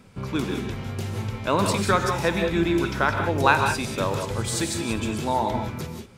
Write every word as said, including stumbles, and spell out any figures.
Included. L M C Truck's heavy-duty retractable lap seatbelts are sixty inches long.